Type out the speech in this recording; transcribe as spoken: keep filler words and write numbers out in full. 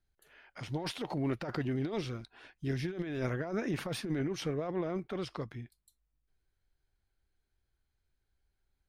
Es mostra com una taca lluminosa, lleugerament allargada i fàcilment observable amb telescopi.